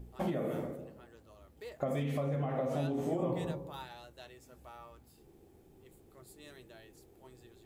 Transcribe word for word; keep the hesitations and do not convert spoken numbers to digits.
Aqui, ó. Acabei de fazer a marcação do furo.